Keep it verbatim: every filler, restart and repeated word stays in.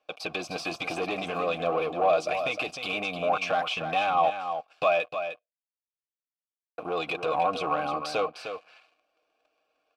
to businesses because they didn't even really know what it was. I think it's gaining more traction now, but really get their arms around. So